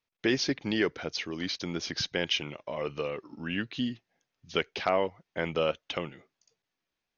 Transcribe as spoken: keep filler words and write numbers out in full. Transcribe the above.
Basic Neopets released in this expansion are the Ryuki, the Cow and the Tonu.